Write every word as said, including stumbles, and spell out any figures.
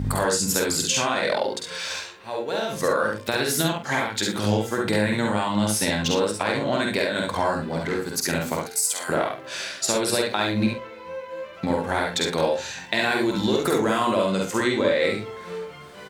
car since I was a child. However, that is not practical for getting around Los Angeles. I don't want to get in a car and wonder if it's going to fucking start up. So I was like, I need more practical. And I would look around on the freeway